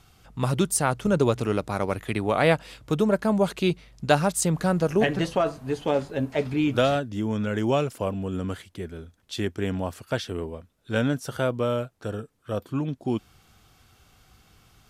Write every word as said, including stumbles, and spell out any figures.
محدود ساعتونه د وتلو لپاره ورکړي وو. آیا په دومره کم وخت کې د هر څه امکان درلود؟ دا د یو نړیوال فارمول له مخې کېدل چې پرې موافقه شوې وه. له نن څخه به تر راتلونکو